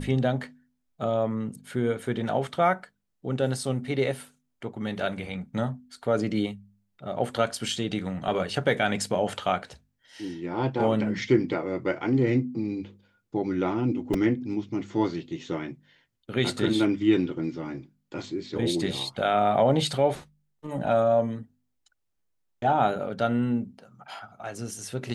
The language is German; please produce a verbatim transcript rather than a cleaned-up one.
vielen Dank ähm, für, für den Auftrag. Und dann ist so ein P D F-Dokument angehängt, ne? Das ist quasi die äh, Auftragsbestätigung. Aber ich habe ja gar nichts beauftragt. Ja, da, da Und stimmt. Aber bei angehängten Formularen, Dokumenten muss man vorsichtig sein. Da können richtig, dann Viren drin sein. Das ist ja, oh richtig, ja. da auch nicht drauf. Ähm, ja, dann, also es ist wirklich